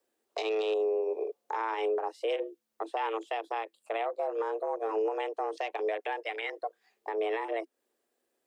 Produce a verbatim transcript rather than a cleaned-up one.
en, en, ah, en Brasil. O sea, no sé, o sea, creo que el man como que en un momento, no sé, cambió el planteamiento. También las